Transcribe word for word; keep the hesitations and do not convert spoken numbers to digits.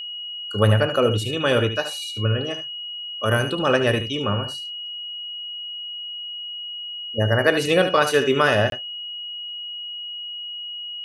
Kebanyakan kalau di sini mayoritas sebenarnya orang itu malah nyari timah, Mas. Ya, karena kan di sini kan penghasil timah ya.